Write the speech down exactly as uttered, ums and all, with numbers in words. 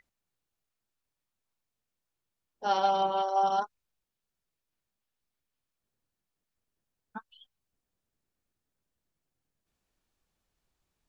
अ,